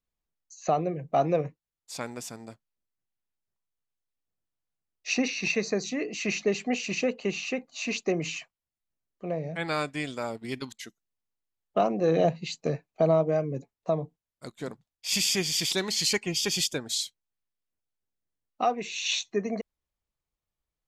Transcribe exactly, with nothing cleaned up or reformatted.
Sende mi? Bende mi? Sende sende. Şiş şişe sesi şişleşmiş şişe keşişe şiş demiş. Bu ne ya? Fena değildi abi. Yedi buçuk. Ben de ya işte fena beğenmedim. Tamam. Bakıyorum. Şiş, şiş şişlemiş şişe keşişe şiş demiş. Abi şiş dedin